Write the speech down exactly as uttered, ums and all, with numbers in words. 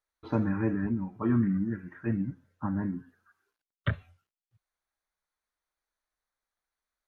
sa mère Hélène au Royaume-Uni avec Rémi, un ami.